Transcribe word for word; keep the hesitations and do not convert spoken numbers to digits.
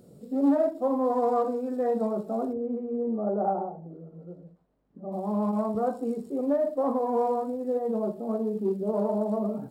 Dine tomori le nostali malade, non baptissime tomori le nostali di